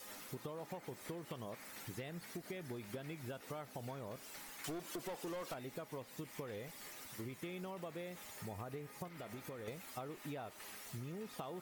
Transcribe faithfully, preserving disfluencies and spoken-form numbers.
সোতৰশ সত্তৰ চনত জেমছ কুকে বৈজ্ঞানিক যাত্ৰাৰ সময়ত পূব উপকূলৰ তালিকা প্ৰস্তুত কৰে, ব্ৰিটেইনৰ বাবে মহাদেশখন দাবী কৰে আৰু ইয়াক নিউ চাউথ